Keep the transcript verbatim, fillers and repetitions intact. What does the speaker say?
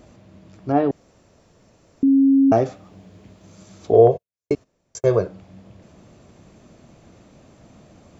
nine five four eight seven.